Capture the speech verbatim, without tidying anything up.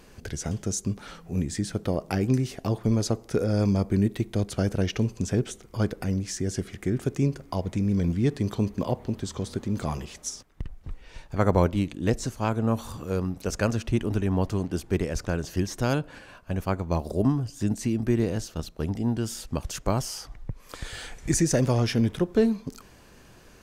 interessantesten. Und es ist halt da eigentlich, auch wenn man sagt, man benötigt da zwei, drei Stunden selbst, halt eigentlich sehr, sehr viel Geld verdient, aber die nehmen wir den Kunden ab und das kostet ihm gar nichts. Herr Wackerbauer, die letzte Frage noch. Das Ganze steht unter dem Motto des B D S Kleines Vilstal. Eine Frage, warum sind Sie im B D S? Was bringt Ihnen das? Macht es Spaß? Es ist einfach eine schöne Truppe.